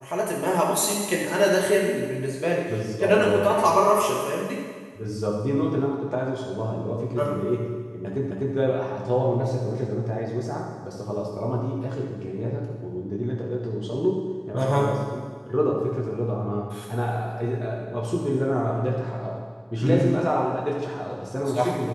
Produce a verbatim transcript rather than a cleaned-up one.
مرحلةٍ ما هابُص يمكن أنا ده خير بالنسبة لي، لكن بالضبط. أنا كنت هاطلع برّه أفشل فاهمني؟ بالضبط، دي النقطة اللي أنا كنت عايز أوصل لها، اللي هو فكرة إن آه. إيه، إنك أنت كده بقى هتطوّر من نفسك يا باشا زي ما أنت عايز واسعى، بس خلاص طالما دي آخر إمكانياتك وده دي اللي أنت قدرت توصل له، يا باشا خلاص أها. الرضا، فكرة الرضا أنا أنا آآ مبسوط باللي أنا قدرت أحققه، مش لازم إمم. أزعل على اللي ما قدرتش أحققه، بس أنا مبسوط صح. بال